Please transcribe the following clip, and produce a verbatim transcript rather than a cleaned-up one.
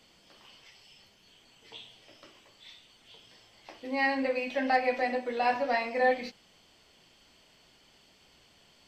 ഇത് ഞാൻ എൻ്റെ വീട്ടിലുണ്ടാക്കിയപ്പോൾ എൻ്റെ പിള്ളേർക്ക് ഭയങ്കരമായിട്ട് ഇഷ്ടം.